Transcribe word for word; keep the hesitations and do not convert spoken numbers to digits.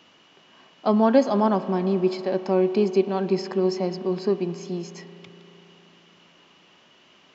A modest amount of money which the authorities did not disclose has also been seized.